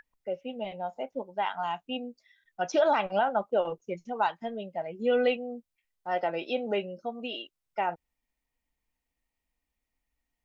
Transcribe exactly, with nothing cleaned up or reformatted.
cái phim này nó sẽ thuộc dạng là phim nó chữa lành lắm, nó kiểu khiến cho bản thân mình cảm thấy healing và cảm thấy yên bình, không bị cảm